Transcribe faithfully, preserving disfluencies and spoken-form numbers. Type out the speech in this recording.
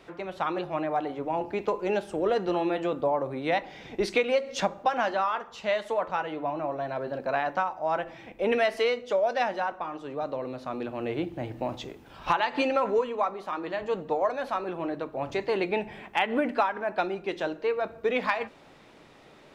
में शामिल होने वाले युवाओं की तो इन सोलह दिनों में जो दौड़ हुई है इसके लिए छप्पन हजार छह सौ अठारह युवाओं ने ऑनलाइन आवेदन कराया था और इनमें से चौदह हजार पांच सौ युवा दौड़ में शामिल होने ही नहीं पहुंचे। हालांकि इनमें वो युवा भी शामिल हैं जो दौड़ में शामिल होने तो पहुंचे थे, लेकिन एडमिट कार्ड में कमी के चलते वह प्री हाइट